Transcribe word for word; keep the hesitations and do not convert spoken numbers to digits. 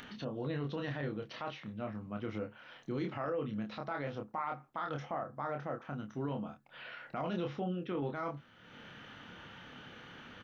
这我跟你说，中间还有个插曲，你知道什么吗？就是有一盘肉里面，它大概是八八个串儿，八个串儿串的猪肉嘛。然后那个风，就我刚刚